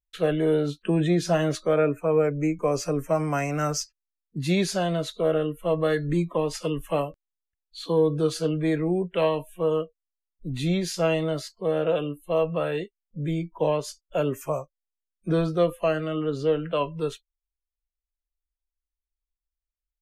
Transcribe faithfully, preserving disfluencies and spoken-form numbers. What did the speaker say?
value is two g sine square alpha by b cos alpha minus g sine square alpha by b cos alpha. So this will be root of uh, g sine square alpha by b cos alpha. This is the final result of this